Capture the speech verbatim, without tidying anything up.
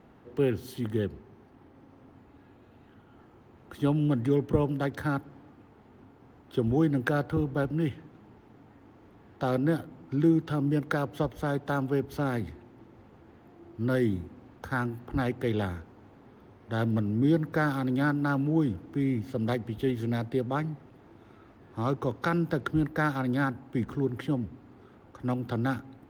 ពេល SEA Games ខ្ញុំមិនយល់ព្រមដាច់ខាតជាមួយនឹងការធ្វើបែបនេះតើអ្នកឮថាមានការផ្សព្វផ្សាយតាម website នៃខាងផ្នែកកីឡាដែលមិនមានការអនុញ្ញាតណាមួយពីសម្ដេចវិជ័យសេនាធាបាញ់ហើយក៏កាន់តែគ្មានការអនុញ្ញាតពីខ្លួនខ្ញុំក្នុងឋានៈ